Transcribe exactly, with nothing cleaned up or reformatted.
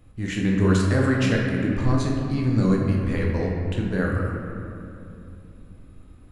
You should endorse every check you deposit, even though it be payable to bearer.